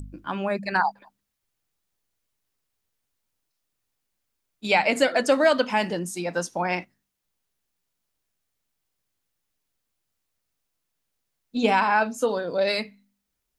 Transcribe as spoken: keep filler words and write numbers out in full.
I'm waking up. Yeah, it's a it's a real dependency at this point. Yeah, absolutely.